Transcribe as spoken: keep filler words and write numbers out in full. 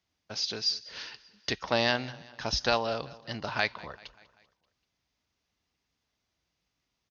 Justice, Declan, Costello, and the High Court.